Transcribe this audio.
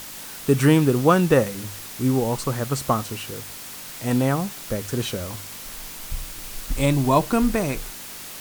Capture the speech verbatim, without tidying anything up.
the dream that one day we will also have a sponsorship. And now, back to the show. And welcome back